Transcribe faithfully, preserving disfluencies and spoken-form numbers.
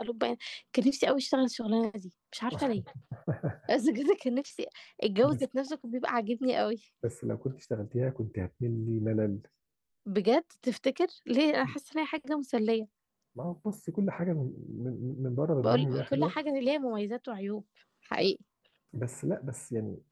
ربنا كان نفسي قوي اشتغل الشغلانه دي، مش عارفه ليه، بس كده كان نفسي. الجو ذات نفسه كان بيبقى عاجبني قوي. بس لو كنت اشتغلتيها كنت هتملي ملل. بجد تفتكر ليه؟ انا حاسه ان هي حاجه مسليه. ما هو بص، كل حاجه من من, من بره بتبان بقول للاخر كل لا. حاجه ليها مميزات وعيوب حقيقي. بس لا بس يعني